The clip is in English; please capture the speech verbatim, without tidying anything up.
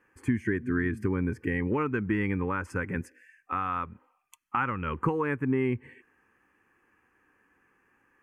two straight threes to win this game, one of them being in the last seconds. Uh, I don't know. Cole Anthony,